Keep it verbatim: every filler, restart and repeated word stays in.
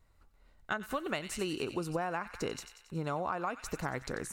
And fundamentally, it was well acted. You know, I liked the characters.